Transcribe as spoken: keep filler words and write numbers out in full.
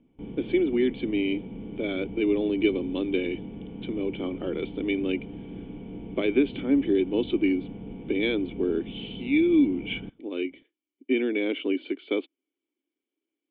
It seems weird to me that they would only give a Monday to Motown artists. I mean, like, by this time period, most of these bands were huge, like, internationally successful.